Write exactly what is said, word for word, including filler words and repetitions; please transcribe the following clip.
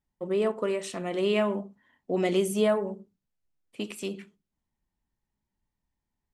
الجنوبية وكوريا الشمالية و... وماليزيا، وفي كتير.